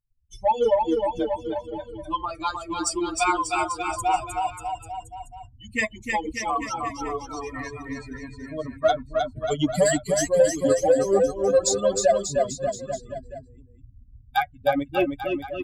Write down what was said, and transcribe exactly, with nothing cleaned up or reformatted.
Oh my God, you want to see the You can't control the but you can control your own personal self. Academically,